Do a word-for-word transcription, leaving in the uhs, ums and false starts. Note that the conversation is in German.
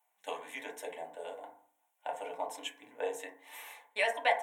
Da habe ich wieder Zeit gelernt, äh, einfach der ganzen Spielweise. Ja, was Roberto?